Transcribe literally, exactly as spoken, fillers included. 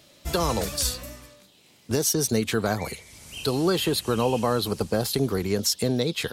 McDonald's. This is Nature Valley. Delicious granola bars with the best ingredients in nature.